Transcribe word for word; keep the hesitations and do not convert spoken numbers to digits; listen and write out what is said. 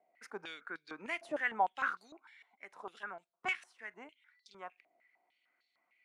que de, que de naturellement, par goût, être vraiment persuadé qu'il n'y a